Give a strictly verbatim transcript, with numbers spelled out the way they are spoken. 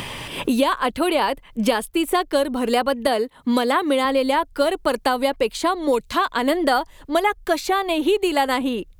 या आठवड्यात जास्तीचा कर भरल्याबद्दल मला मिळालेल्या कर परताव्यापेक्षा मोठा आनंद मला कशानेही दिला नाही.